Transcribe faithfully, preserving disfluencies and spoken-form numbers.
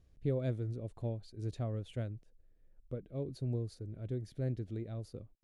P O. Evans, of course, is a tower of strength, but Oates and Wilson are doing splendidly also.